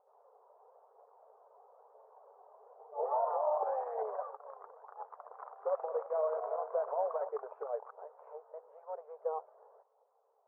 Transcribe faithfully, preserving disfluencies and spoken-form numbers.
Somebody go out and knock that hole back into shape. Okay, Lindsay, what have you got?